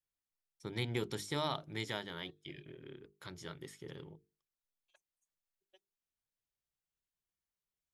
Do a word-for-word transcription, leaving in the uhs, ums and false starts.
その燃料としてはメジャーじゃないっていう感じなんですけれども。